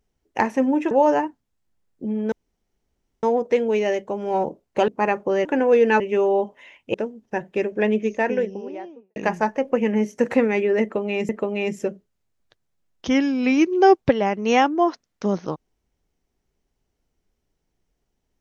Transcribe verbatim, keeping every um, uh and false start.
Hace mucho boda, no, no tengo idea de cómo cal- para poder, que no voy a una, yo esto, o sea, quiero planificarlo y como ya tú te Sí. casaste, pues yo necesito que me ayudes con eso, con eso. Qué lindo, planeamos todo.